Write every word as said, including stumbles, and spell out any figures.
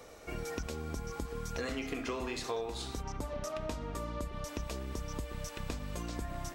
And then you can drill these holes.